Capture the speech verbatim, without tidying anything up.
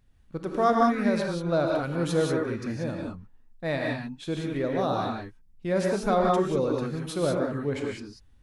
But the property has been left unreservedly to him, and, should he be alive, he has the power to will it to whomsoever he wishes.